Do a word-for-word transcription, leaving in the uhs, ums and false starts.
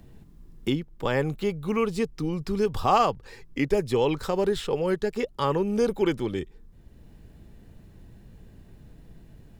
এই প্যানকেকগুলোর যে তুলতুলে ভাব, এটা জলখাবারের সময়টাকে আনন্দের করে তোলে।